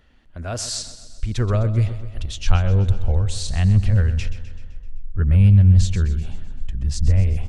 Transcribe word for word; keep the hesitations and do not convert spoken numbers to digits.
And thus Peter Rugg and his child, horse, and carriage remain a mystery to this day.